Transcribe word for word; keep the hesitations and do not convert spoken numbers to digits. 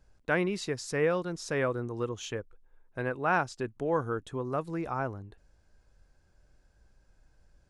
Dionysia sailed and sailed in the little ship, and at last it bore her to a lovely island.